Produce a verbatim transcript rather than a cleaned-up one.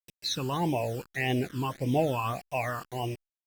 Salamo and Mapamoa are on